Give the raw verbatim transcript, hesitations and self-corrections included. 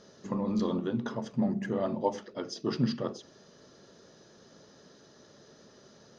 von unseren Windkraftmonteuren oft als Zwischenstation